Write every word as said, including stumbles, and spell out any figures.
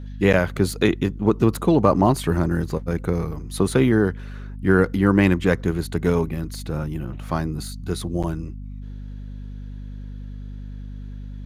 Yeah, because it, it what, what's cool about Monster Hunter is like, uh, so say your your your main objective is to go against, uh, you know, to find this this one